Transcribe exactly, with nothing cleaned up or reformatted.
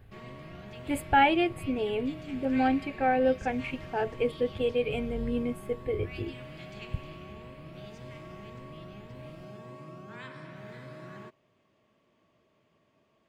Despite its name, the Monte Carlo Country Club is located in the municipality.